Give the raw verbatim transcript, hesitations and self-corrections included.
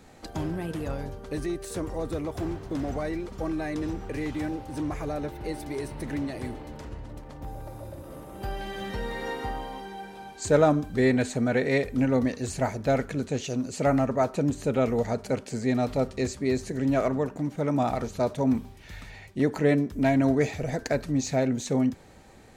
on radio. إذا تسمعوا زلكم بموبايل أونلاين راديو زم حلالف إس بي إس تقرنيا إيو. سلام بين سمرئة نلومي إسراح دار كل تشحن إسران أربعة نستدل وحد ارتزيناتات إس بي إس تقرنيا أربولكم فلما أرستاتهم. يوكرين ناينووح رحقات ميسايل بسون